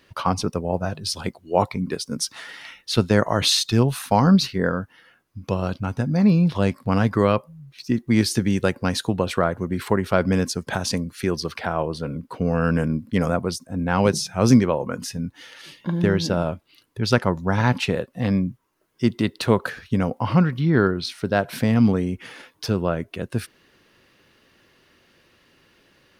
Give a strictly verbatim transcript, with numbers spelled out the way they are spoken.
concept of all that is like walking distance. So there are still farms here, but not that many. Like when I grew up, we used to be like my school bus ride would be forty-five minutes of passing fields of cows and corn. And, you know, that was, and now it's housing developments. And mm. there's a, there's like a ratchet, and it, it took, you know, a hundred years for that family to like get the